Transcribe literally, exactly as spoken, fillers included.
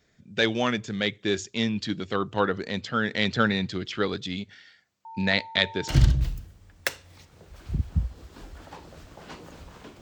they wanted to make this into the third part of it and turn and turn it into a trilogy na- at this